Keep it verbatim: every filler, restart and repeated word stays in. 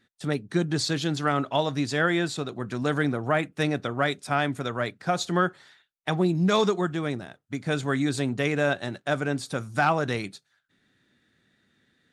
to make good decisions around all of these areas so that we're delivering the right thing at the right time for the right customer. And we know that we're doing that because we're using data and evidence to validate